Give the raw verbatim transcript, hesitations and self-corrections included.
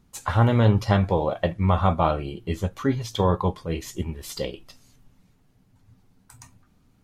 Hanuman Temple at Mahabali is a prehistorical place in the state.